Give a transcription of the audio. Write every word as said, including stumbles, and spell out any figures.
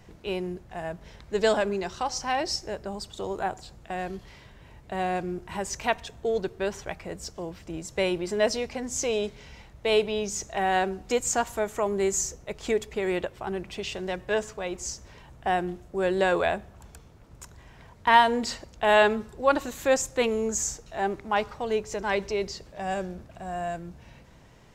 in uh, the Wilhelmina Gasthuis, the, the hospital that um, um, has kept all the birth records of these babies. And as you can see, babies um, did suffer from this acute period of undernutrition. Their birth weights um, were lower. And um, one of the first things um, my colleagues and I did um, um,